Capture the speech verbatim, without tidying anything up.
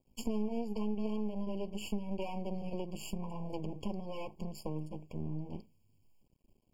İşte o yüzden bir yandan öyle düşünüyorum, bir yandan öyle düşünmüyorum dedim. Tam olarak bunu soracaktım ben de.